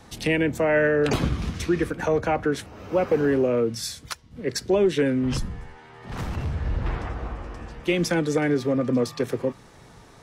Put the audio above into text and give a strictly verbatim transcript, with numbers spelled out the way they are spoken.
Cannon fire, three different helicopters, weapon reloads, explosions. Game sound design is one of the most difficult.